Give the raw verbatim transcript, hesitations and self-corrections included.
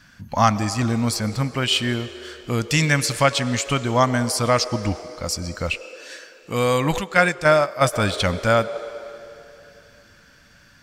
ani de zile nu se întâmplă și tindem să facem mișto de oameni sărași cu duhul, ca să zic așa. Lucru care te-a, asta ziceam, te-a